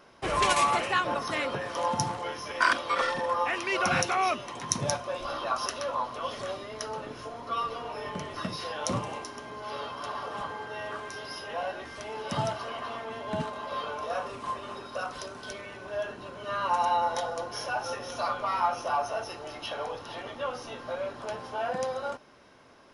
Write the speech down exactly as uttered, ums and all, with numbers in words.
Ennemi dans la zone! Ça c'est sympa, ça, ça c'est une musique chaleureuse que j'aimais bien aussi.